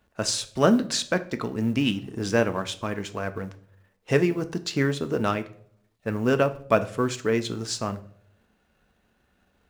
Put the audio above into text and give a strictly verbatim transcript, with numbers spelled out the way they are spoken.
A splendid spectacle indeed is that of our spider's labyrinth, heavy with the tears of the night, and lit up by the first rays of the sun.